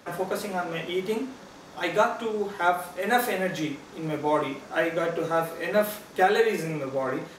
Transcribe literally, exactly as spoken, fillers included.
Focusing on my eating, I got to have enough energy in my body. I got to have enough calories in my body.